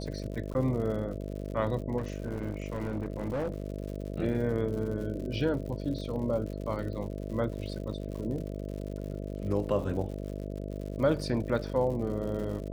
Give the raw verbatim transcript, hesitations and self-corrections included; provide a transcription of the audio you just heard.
c'est que c'était comme, euh, par exemple, moi je, je suis un indépendant et euh, j'ai un profil sur Malte, par exemple. Malte, je sais pas si tu connais. Non, pas vraiment. Malte, c'est une plateforme euh,